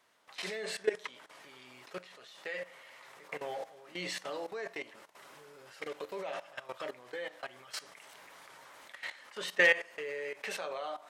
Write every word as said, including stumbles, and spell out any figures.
記念すべき時としてこのイースターを覚えている、そのことが分かるのであります。そして、えー、今朝は